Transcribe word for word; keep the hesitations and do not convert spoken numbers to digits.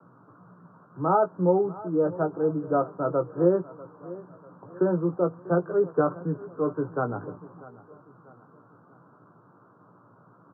მას მოუწია შაკრების გახსნა და დღეს ჩვენ ზუსტად შაკრის გახსნის პროცესს განახილავთ.